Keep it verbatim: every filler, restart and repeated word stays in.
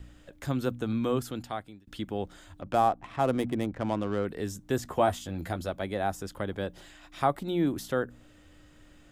comes up the most when talking to people about how to make an income on the road is this question comes up. I get asked this quite a bit. How can you start